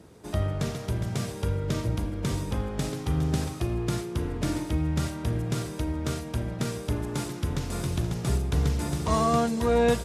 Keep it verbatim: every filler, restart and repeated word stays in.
Onward,